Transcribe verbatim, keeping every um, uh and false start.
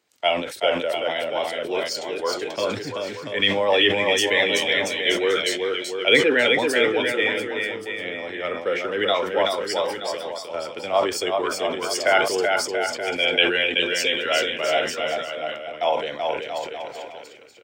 I don't expect that Ryan wants to blitz to work a ton anymore. Like even against family fans, it works. I think they ran it once in one game, and like got a pressure. Maybe not with Watson, uh, but then obviously it worked on his tackles, and then they ran it in the same driving by Alabama. Alabama.